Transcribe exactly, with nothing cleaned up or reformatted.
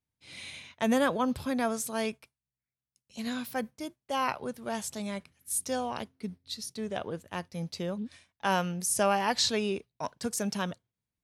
And then at one point I was like, you know, if I did that with wrestling, I still, I could just do that with acting too. Mm-hmm. Um, so I actually took some time